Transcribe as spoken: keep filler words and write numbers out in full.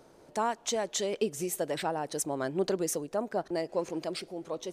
ceea ce există deja la acest moment. Nu trebuie să uităm că ne confruntăm și cu un proces